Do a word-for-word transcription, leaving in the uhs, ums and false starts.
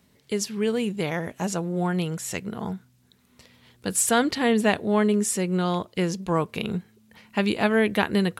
is really there as a warning signal. But sometimes that warning signal is broken. Have you ever gotten in a